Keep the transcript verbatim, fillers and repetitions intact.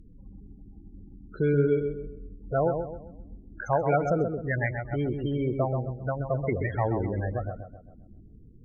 คือแล้วเขาแล้วสรุปยังไงครับที่ที่ต้องต้องต้องติดให้เขาหรือยังไงบ้างครับ